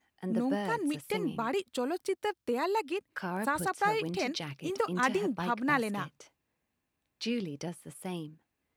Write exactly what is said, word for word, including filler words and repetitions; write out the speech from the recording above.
ᱱᱚᱝᱠᱟᱱ ᱢᱤᱫᱴᱟᱝ ᱵᱟᱹᱲᱤᱡ ᱪᱚᱞᱚᱛ ᱪᱤᱛᱟᱹᱨ ᱛᱮᱭᱟᱨ ᱞᱟᱹᱜᱤᱫ ᱥᱟᱥᱟᱯᱲᱟᱣᱤᱡ ᱴᱷᱮᱱ ᱤᱧ ᱫᱚ ᱟᱹᱰᱤᱧ ᱵᱷᱟᱵᱽᱱᱟ ᱞᱮᱱᱟ ᱾ Julie does the same.